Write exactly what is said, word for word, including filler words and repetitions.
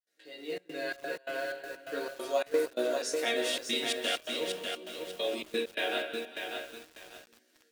opinion that uh, for life uh, is kind of shitty. I'll leave it at that.